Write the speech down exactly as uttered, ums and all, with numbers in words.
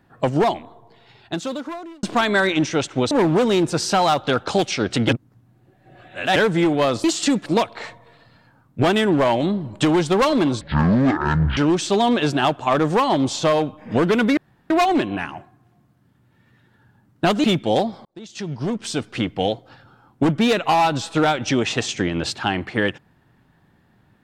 of Rome. And so the Herodians' primary interest was they were willing to sell out their culture to get. Their view was, these two, look, when in Rome, do as the Romans do, and Jerusalem is now part of Rome, so we're going to be Roman now. Now these people, these two groups of people, would be at odds throughout Jewish history in this time period.